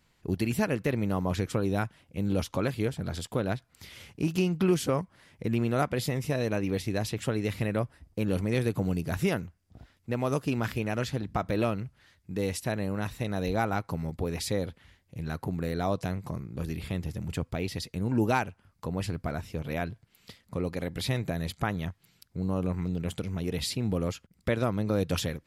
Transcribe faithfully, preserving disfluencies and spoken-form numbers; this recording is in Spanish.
utilizar el término homosexualidad en los colegios, en las escuelas, y que incluso eliminó la presencia de la diversidad sexual y de género en los medios de comunicación. De modo que imaginaros el papelón de estar en una cena de gala, como puede ser en la cumbre de la OTAN, con los dirigentes de muchos países, en un lugar como es el Palacio Real, con lo que representa en España uno de, los, de nuestros mayores símbolos. Perdón, vengo de toser.